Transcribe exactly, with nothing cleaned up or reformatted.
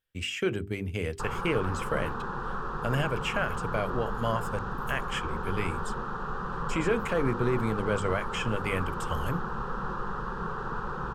He should have been here to heal his friend and have a chat about what Martha actually believes. She's okay with believing in the resurrection at the end of time.